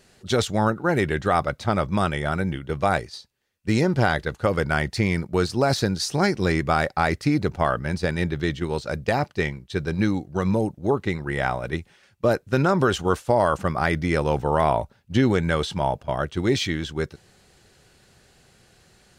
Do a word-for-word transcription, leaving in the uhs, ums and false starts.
just weren't ready to drop a ton of money on a new device. The impact of COVID nineteen was lessened slightly by I T departments and individuals adapting to the new remote working reality, but the numbers were far from ideal overall, due in no small part to issues with